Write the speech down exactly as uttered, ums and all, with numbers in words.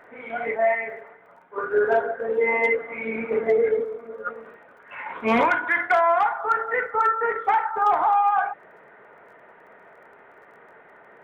मुझको कुछ कुछ शक हो